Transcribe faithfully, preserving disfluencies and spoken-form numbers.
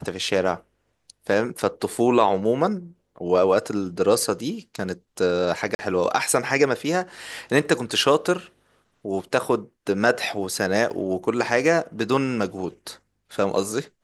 في الشارع، فاهم؟ فالطفولة عموما وأوقات الدراسة دي كانت آه، حاجة حلوة، وأحسن حاجة ما فيها إن أنت كنت شاطر وبتاخد مدح وثناء وكل حاجة بدون مجهود. فاهم قصدي؟